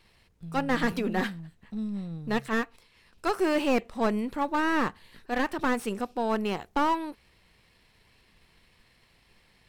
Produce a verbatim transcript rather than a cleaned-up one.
ก็นานอยู่นะนะคะก็คือเหตุผลเพราะว่ารัฐบาลสิงคโปร์เนี่ยต้อง